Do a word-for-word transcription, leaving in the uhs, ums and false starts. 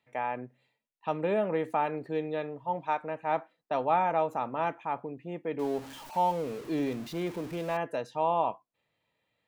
การทำเรื่องรีฟันคืนเงินห้องพักนะครับแต่ว่าเราสามารถพาคุณพี่ไปดูห้องอื่นที่คุณพี่น่าจะชอบ